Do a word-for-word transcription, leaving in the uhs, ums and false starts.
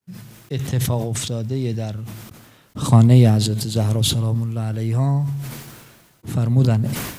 اتفاق افتاده در خانه حضرت زهرا سلام الله علیها فرمودن